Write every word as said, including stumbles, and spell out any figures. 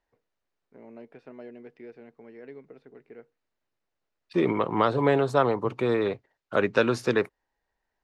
No, no hay que hacer mayor investigación, es como llegar y comprarse cualquiera. Sí, ma- más o menos también porque ahorita los teléfonos